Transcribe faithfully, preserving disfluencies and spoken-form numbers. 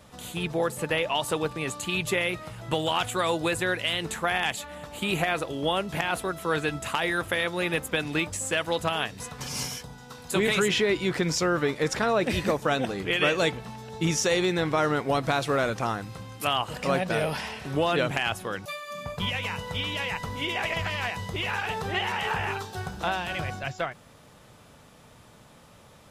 keyboards today. Also with me is T J, Balatro, Wizard, and Trash. He has one password for his entire family, and it's been leaked several times. So we Casey, appreciate you conserving. It's kind of like eco-friendly, right? Is. Like, he's saving the environment one password at a time. Oh, what can I like I that. do? One yeah. password. Yeah, yeah, yeah, yeah, yeah, yeah, yeah, yeah, yeah, yeah, yeah. Uh, anyways, uh, sorry.